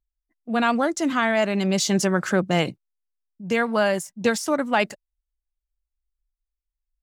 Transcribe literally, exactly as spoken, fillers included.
when I worked in higher ed and admissions and recruitment, there was, there's sort of like